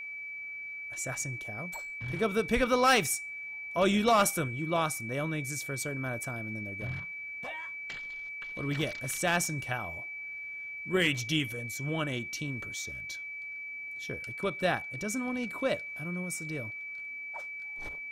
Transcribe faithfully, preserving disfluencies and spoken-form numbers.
Assassin cow? Pick up the pick up the lives! Oh, you lost them. You lost them. They only exist for a certain amount of time and then they're gone. What do we get? Assassin cowl. Rage defense one hundred eighteen percent. Sure, equip that. It doesn't want to equip. I don't know what's the deal.